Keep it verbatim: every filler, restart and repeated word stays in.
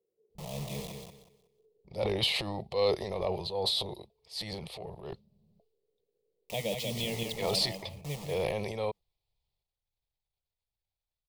mind you. That is true, but you know that was also season four, Rick. I got you near his yeah, see, yeah, and you know.